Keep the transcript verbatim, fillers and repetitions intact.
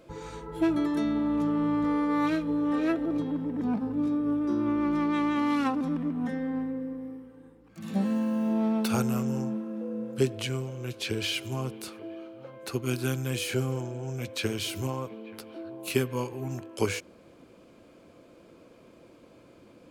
تنمو به جون چشمات، تو بده نشون چشمات که با اون قش